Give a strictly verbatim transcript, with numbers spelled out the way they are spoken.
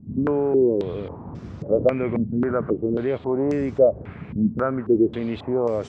no tratando de conseguir la personalidad jurídica, un trámite que se inició hace